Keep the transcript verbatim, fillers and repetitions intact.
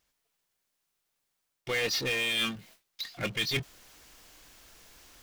Pues eh, al principio